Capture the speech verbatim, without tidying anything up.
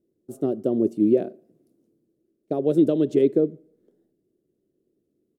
God's not done with you yet. God wasn't done with Jacob.